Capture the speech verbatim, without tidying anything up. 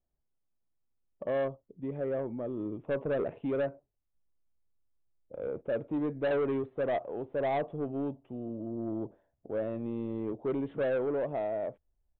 اه دي هي هما الفترة الأخيرة. آه، ترتيب الدوري والصراع وصراعات هبوط و... ويعني كل شوية يقولوا ه...